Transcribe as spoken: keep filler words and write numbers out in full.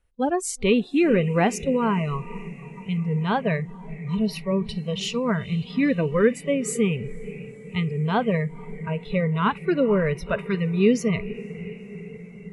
"Let us stay here and rest awhile." And another, "Let us row to the shore and hear the words they sing." And another, "I care not for the words, but for the music."